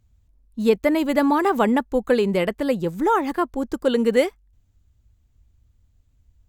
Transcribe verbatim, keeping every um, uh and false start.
எத்தனை விதமான வண்ணப்பூக்கள் இந்த இடத்துல எவ்ளோ அழகா பூத்து குலுங்குது.